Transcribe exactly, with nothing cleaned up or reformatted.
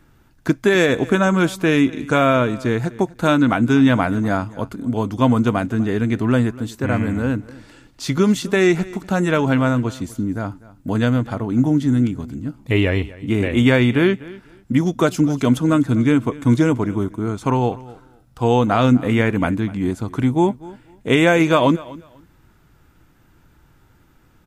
그때 오펜하이머 시대가 이제 핵폭탄을 만드느냐 마느냐, 어떻게 뭐 누가 먼저 만드느냐 이런 게 논란이 됐던 시대라면은 음. 지금 시대의 핵폭탄이라고 할 만한 것이 있습니다. 뭐냐면 바로 인공지능이거든요. 에이아이. 예, 네. 에이아이를 미국과 중국이 엄청난 경쟁을, 경쟁을 벌이고 있고요. 서로 더 나은 에이아이를 만들기 위해서. 그리고 에이아이가 언